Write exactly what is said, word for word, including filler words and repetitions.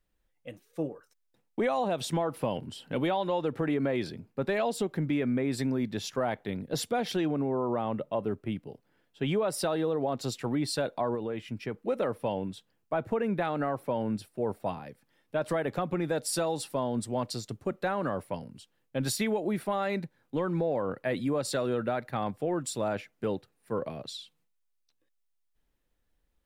And fourth, we all have smartphones, and we all know they're pretty amazing, but they also can be amazingly distracting, especially when we're around other people. So U S Cellular wants us to reset our relationship with our phones by putting down our phones for five. That's right, a company that sells phones wants us to put down our phones. And to see what we find, learn more at uscellular.com forward slash built for us.